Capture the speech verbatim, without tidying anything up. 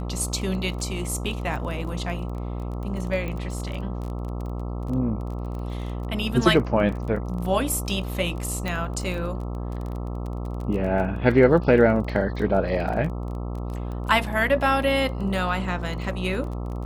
just tuned it to speak that way, which I think is very interesting. Mm. And even That's like a good point. They're... voice deepfakes now too. Yeah. Have you ever played around with character dot A I? I've heard about it. No, I haven't. Have you?